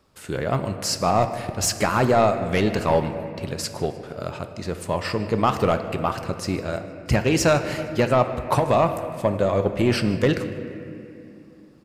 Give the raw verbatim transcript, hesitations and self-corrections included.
Für, ja. Und zwar das Gaia-Weltraumteleskop äh, hat diese Forschung gemacht, oder gemacht hat sie äh, Teresa Jerabkova von der Europäischen Welt